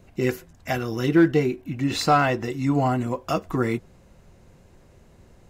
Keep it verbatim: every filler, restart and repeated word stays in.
If at a later date you decide that you want to upgrade